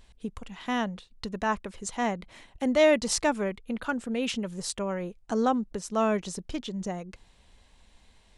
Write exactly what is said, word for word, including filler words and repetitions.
He put a hand to the back of his head, and there discovered, in confirmation of the story, a lump as large as a pigeon's egg.